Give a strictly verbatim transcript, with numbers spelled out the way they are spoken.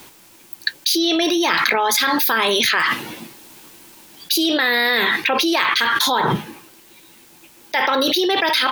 พี่ไม่ได้อยากรอช่างไฟค่ะพี่มาเพราะพี่อยากพักผ่อนแต่ตอนนี้พี่ไม่ประทับ